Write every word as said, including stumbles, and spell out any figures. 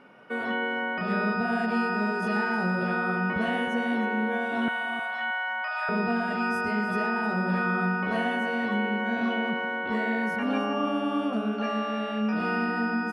Nobody goes out on Pleasant Row. Nobody stands out on Pleasant Row. There's more than this.